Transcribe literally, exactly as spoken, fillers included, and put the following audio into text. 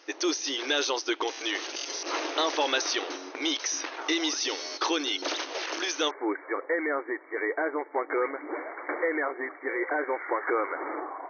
est aussi une agence de contenu. Information, mix, émissions, chroniques. Plus d'infos sur m r g tiret agence point com, m r g tiret agence point com.